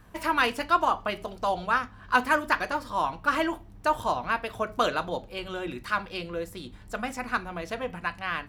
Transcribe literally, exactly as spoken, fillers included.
ทำไมฉันก็บอกไปตรงๆว่าเอาถ้ารู้จักกับเจ้าของก็ให้ลูกเจ้าของอะเป็นคนเปิดระบบเองเลยหรือทำเองเลยสิจะไม่ฉันทำทำไมฉันเป็นพนักงาน